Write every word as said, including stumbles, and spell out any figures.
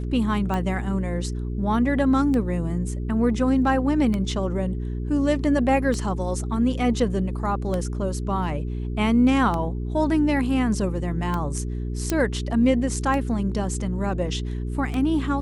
left behind by their owners, wandered among the ruins and were joined by women and children who lived in the beggars' hovels on the edge of the necropolis close by, and now, holding their hands over their mouths, searched amid the stifling dust and rubbish for any house